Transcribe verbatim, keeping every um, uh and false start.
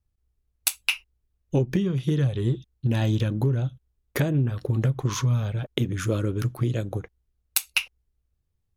Opiyo Hillary nayiragura kandi nakunda kujwara ebijwaro birikwiragura.